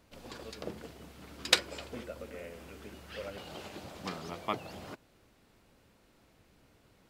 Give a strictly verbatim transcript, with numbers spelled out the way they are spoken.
Malakat.